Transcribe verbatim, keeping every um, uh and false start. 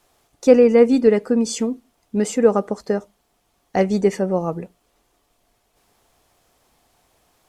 Quel est l'avis de la commission ? Monsieur le rapporteur. Avis défavorable.